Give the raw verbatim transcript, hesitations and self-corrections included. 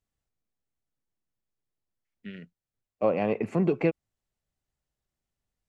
مم. اه يعني الفندق كده